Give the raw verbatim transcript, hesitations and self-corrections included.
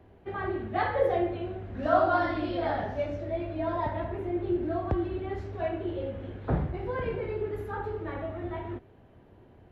Representing global leaders. Yes, today we all are representing global leaders twenty eighteen. Before entering into the subject matter, we would like to